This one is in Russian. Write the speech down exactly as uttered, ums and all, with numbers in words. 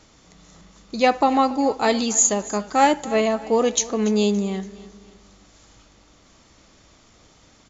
Я помогу, Алиса, какая твоя корочка мнения?